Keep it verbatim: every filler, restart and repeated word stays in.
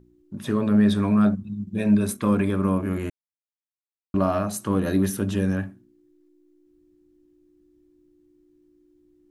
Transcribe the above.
Secondo me sono una delle band storiche proprio che la storia di questo genere.